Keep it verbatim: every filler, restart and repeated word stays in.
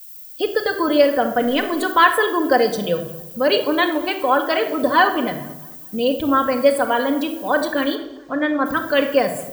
हिकु त कुरियर कंपनीअ मुंहिंजो पार्सल गुम करे छॾियो, वरी उन्हनि मूंखे कॉल करे ॿुधायो बि न। नेठि मां पंहिंजे सवालनि जी फ़ौज खणी उन्हनि मथां कड़कियसि।